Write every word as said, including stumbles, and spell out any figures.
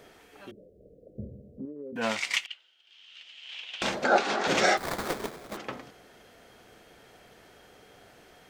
You would, uh...